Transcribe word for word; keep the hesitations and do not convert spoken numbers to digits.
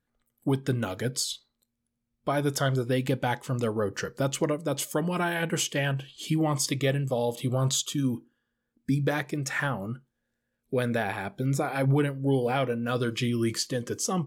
with the Nuggets by the time that they get back from their road trip. That's what that's from what I understand. He wants to get involved. He wants to be back in town when that happens. I, I wouldn't rule out another G League stint at some